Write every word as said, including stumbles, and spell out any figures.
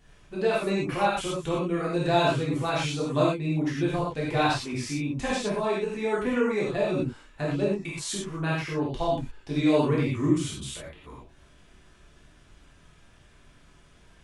The deafening claps of thunder and the dazzling flashes of lightning which lit up the ghastly scene testified that the artillery of heaven had lent its supernatural pomp to the already gruesome spectacle.